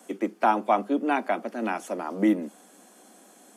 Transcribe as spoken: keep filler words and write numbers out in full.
ติดตามความคืบหน้าการพัฒนาสนามบิน